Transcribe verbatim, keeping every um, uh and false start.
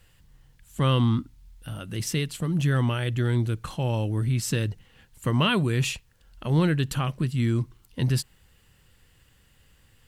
from, uh, they say it's from Jeremiah during the call where he said, "For my wish, I wanted to talk with you and to